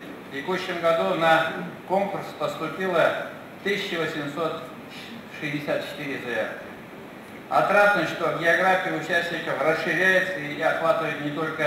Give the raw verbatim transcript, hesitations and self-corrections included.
В текущем году на конкурс поступило тысяча восемьсот шестьдесят четыре заявки. Отрадно, что география участников расширяется и охватывает не только